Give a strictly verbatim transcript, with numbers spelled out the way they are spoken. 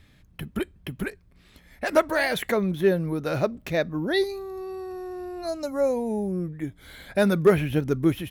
And the brass comes in with a hubcap ring on the road, and the brushes of the bushes